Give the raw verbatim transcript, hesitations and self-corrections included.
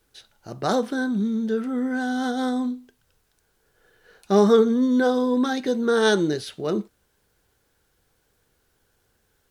above and around. Oh no, my good man, this won't